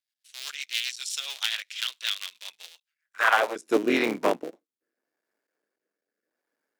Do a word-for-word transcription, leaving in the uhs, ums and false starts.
forty days or so, I had a countdown on Bumble that I was deleting Bumble.